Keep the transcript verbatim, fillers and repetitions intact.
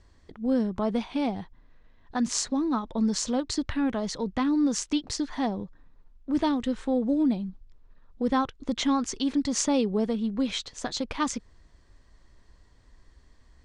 it were, by the hair, and swung up on the slopes of paradise or down the steeps of hell, without a forewarning, without the chance even to say whether he wished such a cassock.